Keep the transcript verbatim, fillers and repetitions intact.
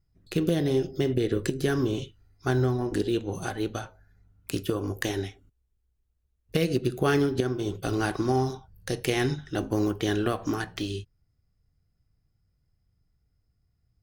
ki bene me bedo ki jami ma nwongo giribo ariba ki jo mukene. Pe gibi kwanyo jami pa ngat mo keken labongo tyen lok ma ati.